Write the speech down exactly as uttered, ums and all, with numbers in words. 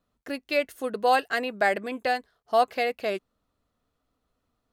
cricket, football आनी badminton हो खेळ खेळ